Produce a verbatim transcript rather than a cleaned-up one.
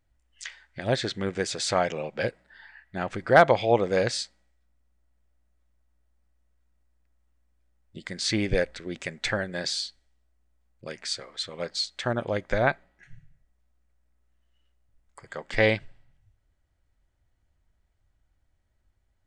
Okay, let's just move this aside a little bit. Now if we grab a hold of this, you can see that we can turn this like so. So let's turn it like that. Click OK.